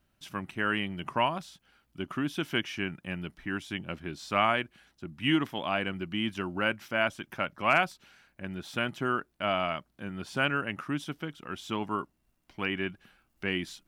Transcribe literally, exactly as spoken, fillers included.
from carrying the cross, the crucifixion, and the piercing of his side. It's a beautiful item. The beads are red facet-cut glass, and the center, uh, and the center and crucifix are silver-plated base